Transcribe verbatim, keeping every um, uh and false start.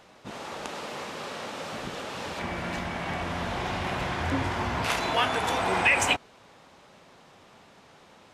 Wonderful Mexico.